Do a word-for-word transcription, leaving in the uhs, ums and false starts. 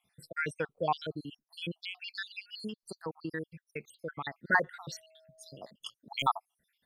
as far as their quality. And it's a weird fix for my, my personal self. Now,